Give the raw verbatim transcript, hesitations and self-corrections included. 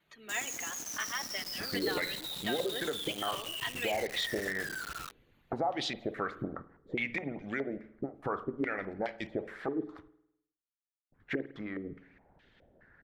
To America, I had dinner with Lawrence, Douglas, Nicole, and Rick. That experience was obviously it's your first time. So you didn't really, not first, but you know what I mean, it's your first trip to you.